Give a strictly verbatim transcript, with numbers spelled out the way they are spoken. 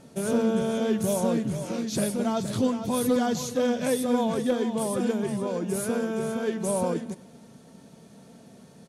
ای وای شمرت خون پر گشته ای وای ای وای ای وای ای وای